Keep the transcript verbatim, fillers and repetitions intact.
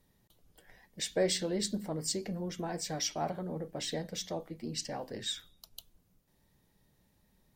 De spesjalisten fan it sikehûs meitsje har soargen oer de pasjintestop dy't ynsteld is.